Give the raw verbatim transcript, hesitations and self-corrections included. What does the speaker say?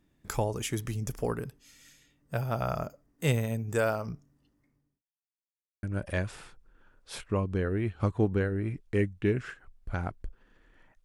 call that she was being deported. Uh, and um, Anna F, strawberry, huckleberry, egg dish, pap,